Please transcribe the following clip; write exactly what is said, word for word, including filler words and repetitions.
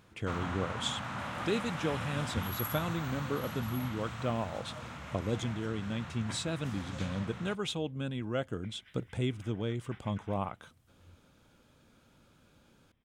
Terry Gross. David Johansen is a founding member of the New York Dolls, a legendary nineteen seventies band that never sold many records but paved the way for punk rock.